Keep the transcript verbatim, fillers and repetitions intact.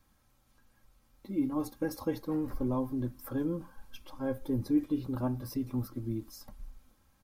Die in Ost-West-Richtung verlaufende Pfrimm streift den südlichen Rand des Siedlungsgebiets.